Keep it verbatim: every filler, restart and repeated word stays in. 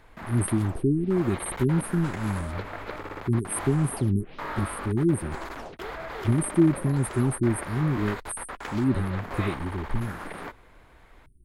As the Imperator that springs from the eye, when it springs from it, destroys it, thus do transgressors and works lead him to the evil path.